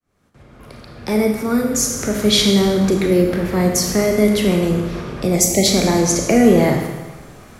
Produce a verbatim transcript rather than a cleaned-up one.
An advanced professional degree provides further training in a specialized area.